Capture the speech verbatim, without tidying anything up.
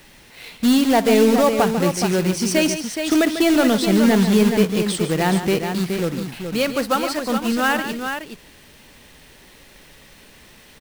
y la de Europa del siglo dieciséis, sumergiéndonos en un ambiente exuberante y florido. Bien, pues vamos a continuar.